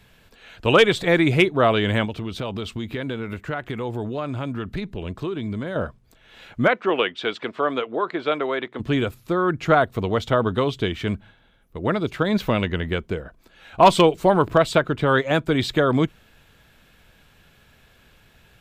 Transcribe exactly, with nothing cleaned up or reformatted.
The latest anti-hate rally in Hamilton was held this weekend, and it attracted over one hundred people, including the mayor. Metrolinx has confirmed that work is underway to complete a third track for the West Harbour GO station, but when are the trains finally going to get there? Also, former press secretary Anthony Scaramucci